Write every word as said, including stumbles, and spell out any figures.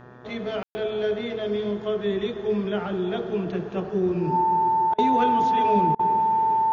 كتب على الذين من قبلكم لعلكم تتقون. أيها المسلمون،